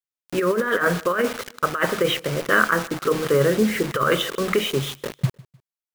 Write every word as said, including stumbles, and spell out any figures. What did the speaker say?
Viola Landboyd arbeitete später als Diplom-Lehrerin für Deutsch und Geschichte.